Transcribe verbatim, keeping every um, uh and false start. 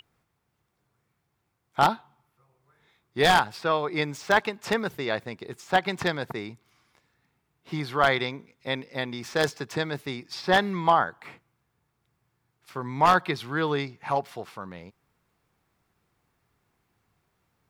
Huh? Yeah, so in Second Timothy, I think, it's Second Timothy, he's writing, and, and he says to Timothy, send Mark, for Mark is really helpful for me.